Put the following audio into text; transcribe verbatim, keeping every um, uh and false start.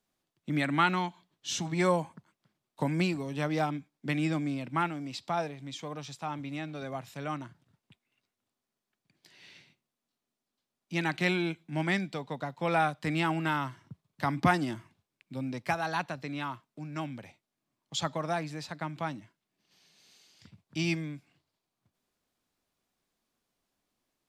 Y mi hermano subió conmigo. Ya habían venido mi hermano y mis padres. Mis suegros estaban viniendo de Barcelona. Y en aquel momento Coca-Cola tenía una campaña donde cada lata tenía un nombre. ¿Os acordáis de esa campaña? Y